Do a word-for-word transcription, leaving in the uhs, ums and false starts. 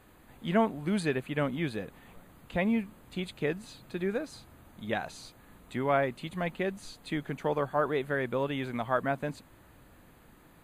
You don't lose it if you don't use it. Can you teach kids to do this? Yes. Do I teach my kids to control their heart rate variability using the HeartMath Institute?